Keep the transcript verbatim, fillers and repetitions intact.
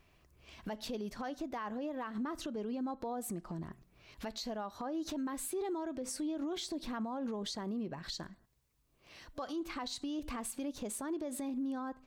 و کلیدهایی که درهای رحمت رو به روی ما باز میکنن و چراغهایی که مسیر ما رو به سوی رشد و کمال روشنی میبخشن. با این تشبیه تصویر کسانی به ذهن میاد